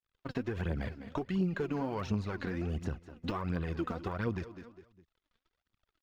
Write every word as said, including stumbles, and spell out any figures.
Foarte devreme. Copiii încă nu au ajuns la grădiniță. Doamnele educatoare au de...